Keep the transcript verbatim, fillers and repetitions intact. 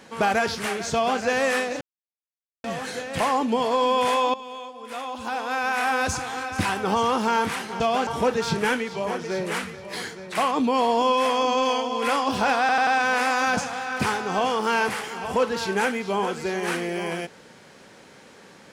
برش میسازه تا مولا هست، تنها هم داد خودش نمیبازه. تا مولا هست تنها هم خودش نمیبازه.